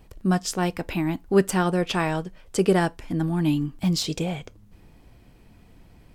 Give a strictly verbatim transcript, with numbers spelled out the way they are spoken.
much like a parent would tell their child to get up in the morning, and she did.